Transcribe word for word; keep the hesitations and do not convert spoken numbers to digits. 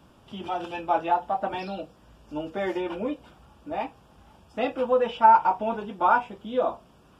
aqui mais ou menos baseado para também não, não perder muito, né? Sempre eu vou deixar a ponta de baixo aqui, ó,